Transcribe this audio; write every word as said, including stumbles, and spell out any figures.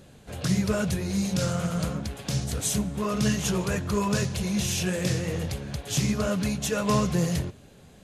Krivadrina za súporné človekové kyše, živa biča vode.